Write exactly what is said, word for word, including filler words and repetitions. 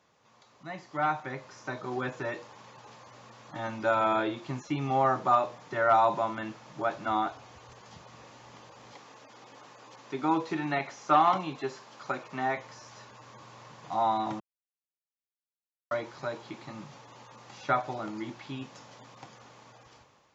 Nice graphics that go with it, and uh, you can see more about their album and whatnot. To go to the next song, you just click next. Um, right click, you can shuffle and repeat.